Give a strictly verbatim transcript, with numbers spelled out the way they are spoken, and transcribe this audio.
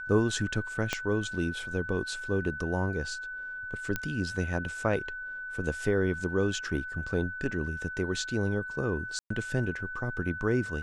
Those who took fresh rose leaves for their boats floated the longest, but for these they had to fight, for the fairy of the rose tree complained bitterly that they were stealing her clothes, and defended her property bravely.